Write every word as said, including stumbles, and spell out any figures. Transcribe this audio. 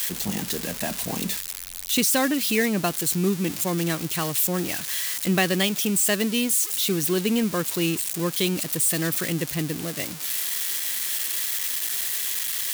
planted at that point. She started hearing about this movement forming out in California, and by the nineteen seventies, she was living in Berkeley, working at the Center for Independent Living.